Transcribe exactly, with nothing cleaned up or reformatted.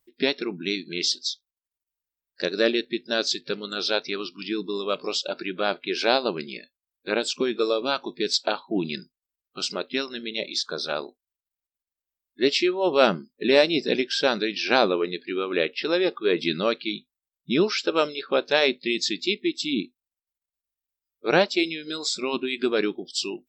пять рублей в месяц. Когда лет пятнадцать тому назад я возбудил было вопрос о прибавке жалования, городской голова, купец Ахунин, посмотрел на меня и сказал: «Для чего вам, Леонид Александрович, жалование прибавлять? Человек вы одинокий. Неужто вам не хватает тридцати пяти?» Врать я не умел сроду и говорю купцу: